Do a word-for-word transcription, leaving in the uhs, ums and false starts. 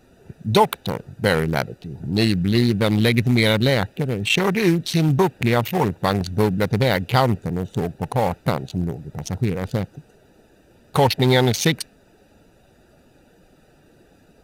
doktor Barry Laverty, nybliven legitimerad läkare, körde ut sin buckliga folkvagnsbubbla till vägkanten och såg på kartan som låg i passagerarsätet. Korsningen six